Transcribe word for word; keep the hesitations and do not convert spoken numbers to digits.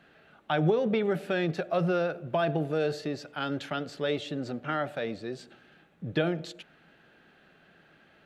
I will be referring to other Bible verses and translations and paraphrases. Don't